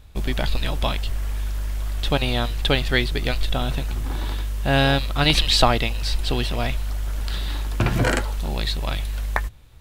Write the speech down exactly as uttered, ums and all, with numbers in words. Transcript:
we'll be back on the old bike. twenty, um, twenty-three is a bit young to die, I think. Um, I need some sidings. It's always the way. Always the way.